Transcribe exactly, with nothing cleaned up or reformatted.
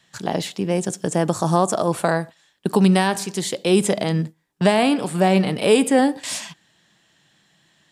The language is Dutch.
geluisterd, die weet dat we het hebben gehad over de combinatie tussen eten en wijn of wijn en eten.